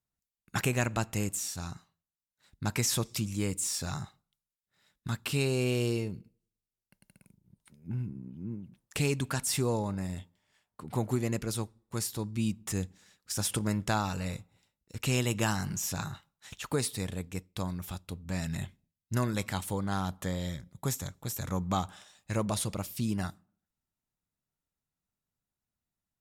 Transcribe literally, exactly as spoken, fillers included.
Ma che garbatezza, ma che sottigliezza, ma che, che educazione con cui viene preso questo beat, questa strumentale, che eleganza. Cioè, questo è il reggaeton fatto bene, non le cafonate. Questa, questa è roba, è roba sopraffina.